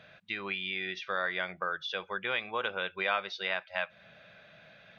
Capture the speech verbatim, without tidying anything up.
do we use for our young birds? So if we're doing widowhood, we obviously have to have